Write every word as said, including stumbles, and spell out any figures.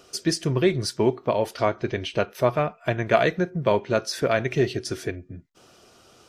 Das Bistum Regensburg beauftragte den Stadtpfarrer, einen geeigneten Bauplatz für eine Kirche zu finden.